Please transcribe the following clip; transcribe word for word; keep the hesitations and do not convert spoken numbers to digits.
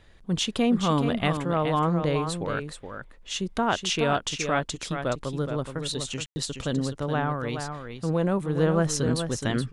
When she came when home she came after home a long, after a day's, long work, day's work, she thought she, she ought to she try to keep up a little of her sister's discipline with the Lowrys, and went over their lessons with them.